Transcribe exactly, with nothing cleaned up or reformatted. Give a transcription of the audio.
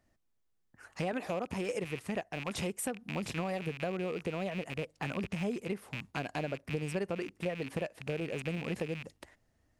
هيعمل حوارات، هيقرف الفرق. انا ما قلتش هيكسب، ما قلتش ان هو ياخد الدوري، ولا قلت ان هو يعمل اداء، انا قلت هيقرفهم. انا انا بك- بالنسبه لي طريقه لعب الفرق في الدوري الاسباني مقرفه جدا.